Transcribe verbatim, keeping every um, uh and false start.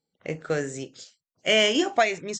è così. E io poi mi